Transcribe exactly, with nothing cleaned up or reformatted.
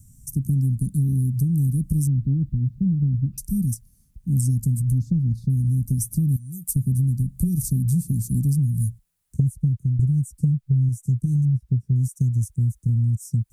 Stypendium kropka pe el dumnie reprezentuje państwo, mogą już teraz zacząć buszować na tej stronie. My przechodzimy do pierwszej dzisiejszej rozmowy. Kacper Kondracki, stypendium specjalista do spraw promocji